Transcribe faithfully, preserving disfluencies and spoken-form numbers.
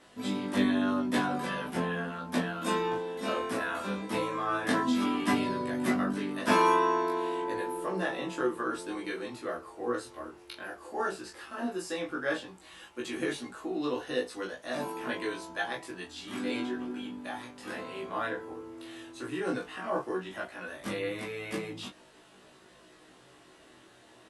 G down, down, down, down, down, up, down, A minor, G, and then we've got our big F. And then from that intro verse, then we go into our chorus part. And our chorus is kind of the same progression, but you hear some cool little hits where the F kind of goes back to the G major to lead back to the A minor chord. So if you're doing the power chord, you have kind of the A, G,